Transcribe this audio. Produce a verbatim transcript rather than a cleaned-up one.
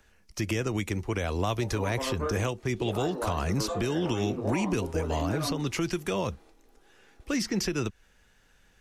Together we can put our love into action to help people of all kinds build or rebuild their lives on the truth of God. Please consider the